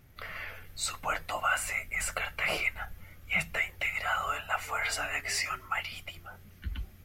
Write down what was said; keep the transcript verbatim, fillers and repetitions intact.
Su puerto base es Cartagena y está integrado en la Fuerza de Acción Marítima.